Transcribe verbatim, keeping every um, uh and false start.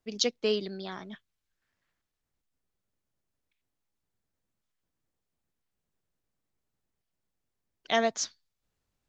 bilecek değilim yani. Evet.